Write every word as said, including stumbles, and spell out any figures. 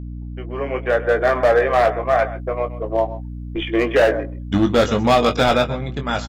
درود مجددا برای مردم عزیز ما شما پیشبینی کردید. درود بر شما. البته هدفم اینه که